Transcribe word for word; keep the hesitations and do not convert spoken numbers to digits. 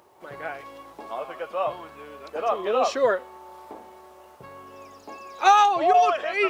My guy. Oh, I think that's up. Oh, dude, that's get up, a get little up. short. Oh, oh you okay?